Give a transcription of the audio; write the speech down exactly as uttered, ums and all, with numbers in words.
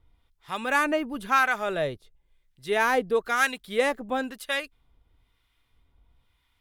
हमरा नहि बुझा रहल अछि जे आइ दोकान किएक बन्द छैक।